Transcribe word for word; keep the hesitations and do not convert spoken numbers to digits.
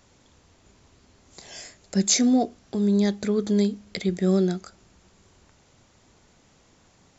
почему у меня трудный ребенок